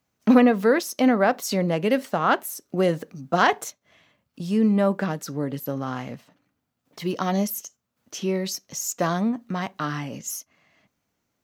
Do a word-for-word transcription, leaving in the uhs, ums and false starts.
When a verse interrupts your negative thoughts with "but," you know God's word is alive. To be honest, tears stung my eyes.